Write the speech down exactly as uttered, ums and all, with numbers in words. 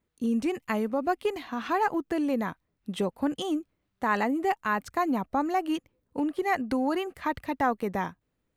ᱤᱧᱨᱮᱱ ᱟᱭᱳᱼᱵᱟᱵᱟ ᱠᱤᱱ ᱦᱟᱦᱟᱲᱟᱜ ᱩᱛᱟᱹᱨ ᱞᱮᱱᱟ ᱡᱚᱠᱷᱚᱱ ᱤᱧ ᱛᱟᱞᱟᱧᱤᱫᱟᱹ ᱟᱪᱠᱟ ᱧᱟᱯᱟᱢ ᱞᱟᱹᱜᱤᱫ ᱩᱱᱠᱤᱱᱟᱜ ᱫᱩᱣᱟᱹᱨᱤᱧ ᱠᱷᱟᱴᱼᱠᱷᱟᱴᱟᱣ ᱠᱮᱫᱟ ᱾